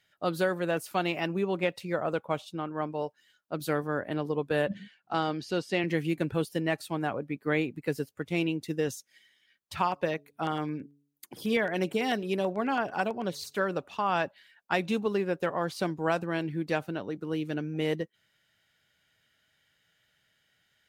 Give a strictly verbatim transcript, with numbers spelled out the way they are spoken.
Observer. That's funny. And we will get to your other question on Rumble Observer in a little bit. Um, so Sandra, if you can post the next one, that would be great because it's pertaining to this topic um, here. And again, you know, we're not, I don't want to stir the pot. I do believe that there are some brethren who definitely believe in a mid